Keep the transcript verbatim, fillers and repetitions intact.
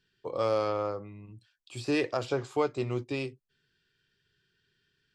Euh, Tu sais, à chaque fois, tu es noté